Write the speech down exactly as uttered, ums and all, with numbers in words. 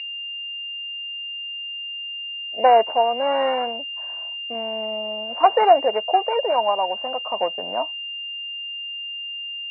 네, 저는 음 사실은 되게 코미디 영화라고 생각하거든요.